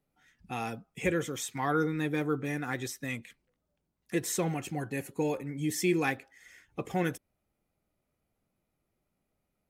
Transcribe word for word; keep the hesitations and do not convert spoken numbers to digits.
Uh, hitters are smarter than they've ever been. I just think it's so much more difficult. And you see like opponents